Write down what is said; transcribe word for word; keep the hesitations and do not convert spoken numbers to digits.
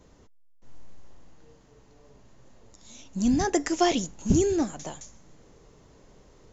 не надо говорить не надо